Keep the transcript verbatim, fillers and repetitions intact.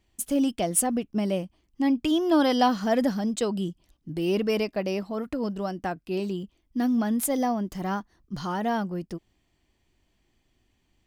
ಸಂಸ್ಥೆಲಿ ಕೆಲ್ಸ ಬಿಟ್ಮೇಲೆ ನನ್ ಟೀಮ್ನೋರೆಲ್ಲ ಹರ್ದ್ ಹಂಚೋಗಿ ಬೇರ್ಬೇರೆ ಕಡೆ ಹೊರ್ಟ್‌ಹೋದ್ರು ಅಂತ ಕೇಳಿ ನಂಗ್ ಮನ್ಸೆಲ್ಲ ಒಂಥರ ಭಾರ ಆಗೋಯ್ತು.